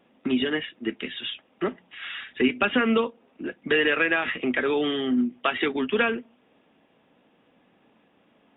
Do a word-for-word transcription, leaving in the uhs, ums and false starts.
millones de pesos, ¿no? Seguís pasando, Bedel Herrera encargó un paseo cultural.